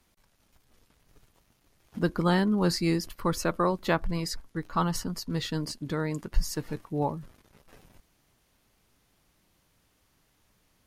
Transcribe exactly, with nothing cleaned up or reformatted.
The Glen was used for several Japanese reconnaissance missions during the Pacific War.